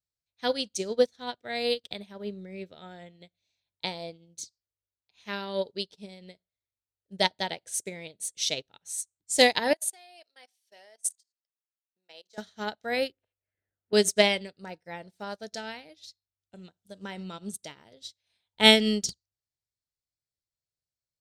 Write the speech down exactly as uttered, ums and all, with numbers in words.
how we deal with heartbreak and how we move on, and how we can that that experience shape us. So I would say my first major heartbreak was when my grandfather died, um, th- my mum's dad, and